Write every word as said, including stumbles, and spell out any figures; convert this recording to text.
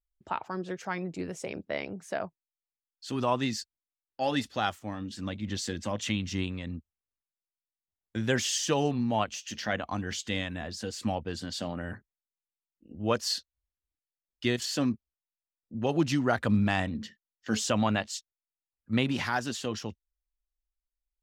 platforms are trying to do the same thing. So, so with all these, all these platforms, and like you just said, it's all changing, and there's so much to try to understand as a small business owner. What's, give some, what would you recommend for someone that's maybe has a social